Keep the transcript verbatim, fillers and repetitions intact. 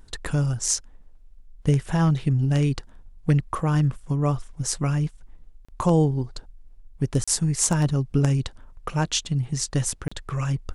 to curse. They found him laid, when crime for wrath was rife, cold, with the suicidal blade clutched in his desperate gripe.